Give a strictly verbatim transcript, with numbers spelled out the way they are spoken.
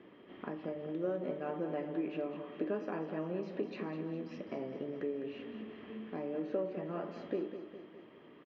I can learn another language lor because I can only speak chinese and english I also cannot speak